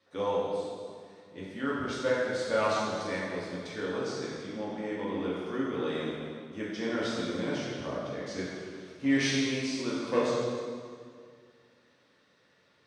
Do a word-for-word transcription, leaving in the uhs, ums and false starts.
Goals. If your prospective spouse, for example, is materialistic, you won't be able to live frugally and give generously to ministry projects. If he or she needs to live close